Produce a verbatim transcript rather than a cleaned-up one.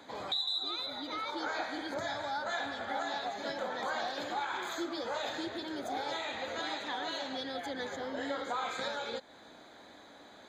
You just keep, you just go up and then come down straight on his head. Keep it, keep hitting his head four times, and then it's gonna show you.